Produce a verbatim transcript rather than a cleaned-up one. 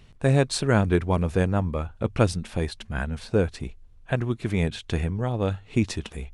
They had surrounded one of their number, a pleasant-faced man of thirty, and were giving it to him rather heatedly.